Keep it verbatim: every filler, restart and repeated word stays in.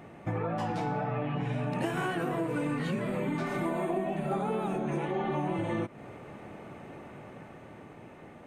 Not over you.